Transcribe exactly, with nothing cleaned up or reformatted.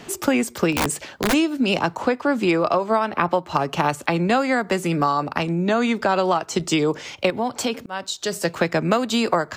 please, please leave me a quick review over on Apple Podcasts. I know you're a busy mom. I know you've got a lot to do. It won't take much, just a quick emoji or a